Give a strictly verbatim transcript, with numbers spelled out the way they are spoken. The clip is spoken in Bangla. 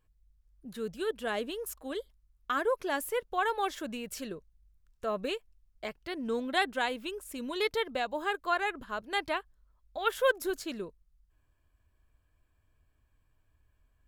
যদিও ড্রাইভিং স্কুল আরও ক্লাসের পরামর্শ দিয়েছিল, তবে একটা নোংরা ড্রাইভিং সিমুলেটর ব্যবহার করার ভাবনাটা অসহ্য ছিল।